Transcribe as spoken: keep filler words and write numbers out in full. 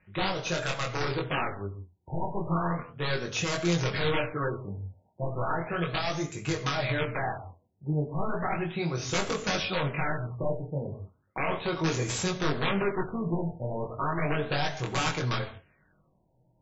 Gotta check out my boys at Bosley. Half the time, they're the champions of hair restoration. That's why I turned to Bosley to get my hair back. The entire Bosley team was so professional and kind from start to finish. All it took was a simple one-week approval, and I was on my way back to rocking my